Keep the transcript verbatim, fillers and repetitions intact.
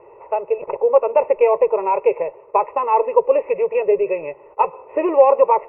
पाकिस्तान के लिए हुकूमत अंदर से केओटिक और अनार्किक है। पाकिस्तान आर्मी को पुलिस की ड्यूटियां दे दी गई हैं। अब सिविल वॉर जो पाकिस्तान